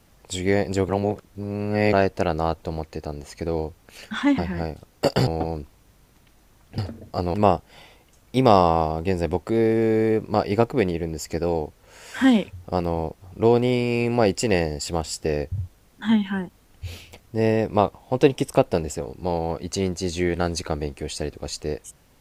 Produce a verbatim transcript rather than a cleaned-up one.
授業、授業も考えたらなと思ってたんですけど、はいはいはい。はいはい。あの、あのまあ、今、現在僕、まあ、医学部にいるんですけど、はい。あの、浪人、まあ、いちねんしまして、はいはい。で、まあ、本当にきつかったんですよ。もう、一日中何時間勉強したりとかして。